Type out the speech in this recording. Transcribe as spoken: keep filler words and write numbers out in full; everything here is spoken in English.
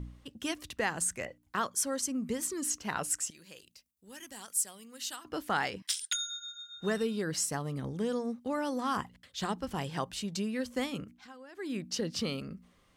Gift Basket, outsourcing business tasks you hate. What about selling with Shopify? Whether you're selling a little or a lot, Shopify helps you do your thing, however you cha-ching.